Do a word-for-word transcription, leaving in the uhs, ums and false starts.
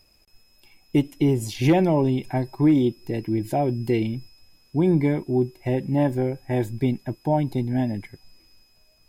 It is generally agreed that without Dane, Wenger would never have been appointed manager.